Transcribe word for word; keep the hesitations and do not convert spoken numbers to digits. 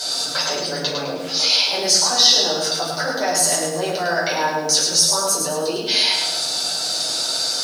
that you're doing. And this question of, of purpose and labor and responsibility,